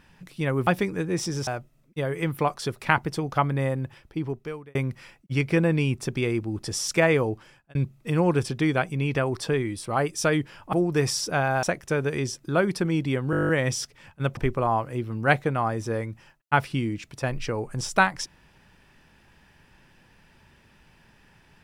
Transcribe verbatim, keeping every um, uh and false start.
You know, I think that this is a you know influx of capital coming in, people building. You're going to need to be able to scale. And in order to do that, you need L twos, right? So all this uh, sector that is low to medium risk and that people aren't even recognizing have huge potential. And Stacks